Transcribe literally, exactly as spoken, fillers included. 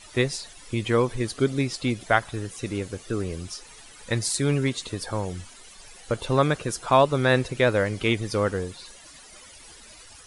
This, he drove his goodly steeds back to the city of the Pylians, and soon reached his home. But Telemachus called the men together and gave his orders.